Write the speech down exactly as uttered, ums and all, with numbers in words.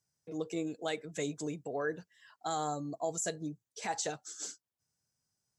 looking like vaguely bored. Um, all of a sudden you catch a